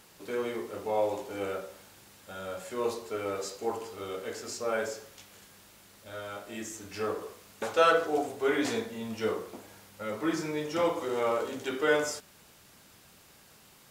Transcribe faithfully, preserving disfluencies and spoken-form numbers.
To tell you about uh, uh, first uh, sport uh, exercise uh, is jerk. The type of breathing in jerk. Uh, breathing in jerk uh, it depends